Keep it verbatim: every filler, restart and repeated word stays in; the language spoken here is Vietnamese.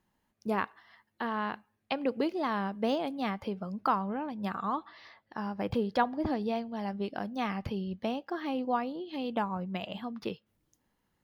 Dạ, à, em được biết là bé ở nhà thì vẫn còn rất là nhỏ. À, vậy thì trong cái thời gian mà làm việc ở nhà thì bé có hay quấy hay đòi mẹ không chị?